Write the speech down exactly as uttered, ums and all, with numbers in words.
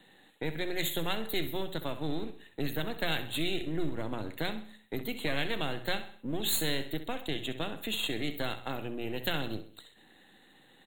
Il-Prim Ministru Malti vvota favur iżda meta ġie lura Malta iddikjara li Malta mhux se tipparteċipa fix-xiri ta' armi letali.